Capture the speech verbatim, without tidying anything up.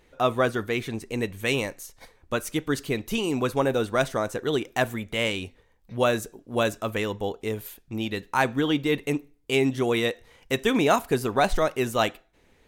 of reservations in advance. But Skipper's Canteen was one of those restaurants that really every day was was available if needed. I really did in, enjoy it. It threw me off because the restaurant is like